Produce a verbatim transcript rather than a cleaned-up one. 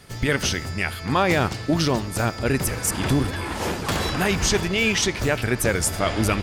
W pierwszych dniach maja urządza rycerski turniej. Najprzedniejszy kwiat rycerstwa u